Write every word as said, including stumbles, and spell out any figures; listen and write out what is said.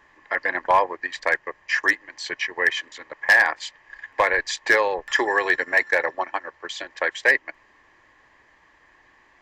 I've been involved with these type of treatment situations in the past, but it's still too early to make that a one hundred percent type statement.